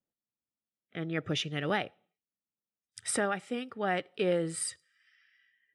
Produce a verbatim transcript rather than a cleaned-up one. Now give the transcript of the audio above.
and you're pushing it away. So I think what is